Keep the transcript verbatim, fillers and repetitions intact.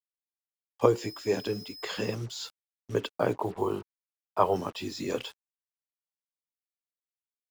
Häufig werden die Cremes mit Alkohol aromatisiert.